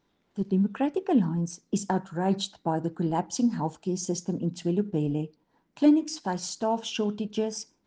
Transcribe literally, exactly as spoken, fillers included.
The Democratic Alliance is outraged by the collapsing healthcare system in Tswelopele. Clinics face staff shortages,